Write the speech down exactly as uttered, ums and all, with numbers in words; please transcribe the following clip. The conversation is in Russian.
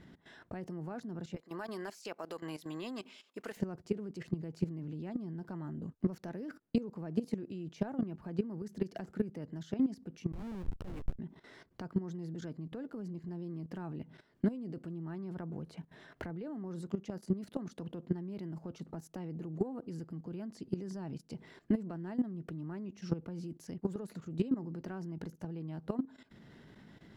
Поэтому важно обращать внимание на все подобные изменения и профилактировать их негативные влияния на команду. Во-вторых, и руководителю, и эйч ар необходимо выстроить открытые отношения с подчиненными коллегами. Так можно избежать не только возникновения травли, но и недопонимания в работе. Проблема может заключаться не в том, что кто-то намеренно хочет подставить другого из-за конкуренции или зависти, но и в банальном непонимании чужой позиции. У взрослых людей могут быть разные представления о том,